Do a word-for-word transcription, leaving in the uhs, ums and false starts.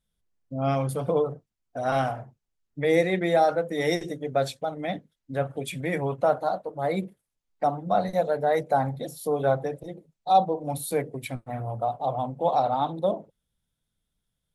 हाँ उसको। हाँ मेरी भी आदत यही थी कि बचपन में जब कुछ भी होता था तो भाई कंबल या रजाई तान के सो जाते थे। अब मुझसे कुछ नहीं होगा, अब हमको आराम दो।